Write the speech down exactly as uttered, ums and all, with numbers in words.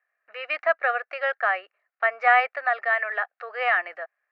വിവിധ പ്രവൃത്തികൾക്കായി പഞ്ചായത്ത് നൽകാനുള്ള തുകയാണിത്.